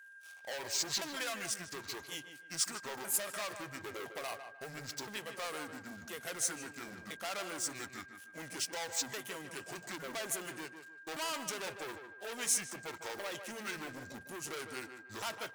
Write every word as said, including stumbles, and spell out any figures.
और social media में इसकी चर्चा की, इसके कारण सरकार पे भी दबाव पड़ा और मिनिस्टर भी बता रहे थे कि उनके घर से लेके उनके कार्यालय से लेके उनके स्टॉप से लेके उनके खुद के मोबाइल से लेके तमाम जगह पर ओवैसी के ऊपर कार्रवाई क्यों नहीं लोगों को पूछ रहे थे। यहाँ तक